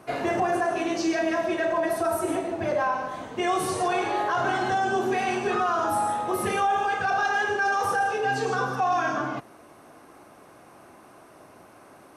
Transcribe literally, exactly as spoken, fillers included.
Depois daquele dia, minha filha começou a se recuperar. Deus foi abrandando o vento, irmãos. O Senhor foi trabalhando na nossa vida de uma forma.